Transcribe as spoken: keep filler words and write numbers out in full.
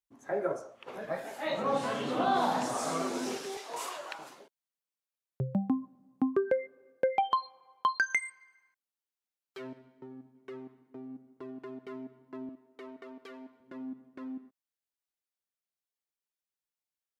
サインどうぞ。はい。はい。お願いします。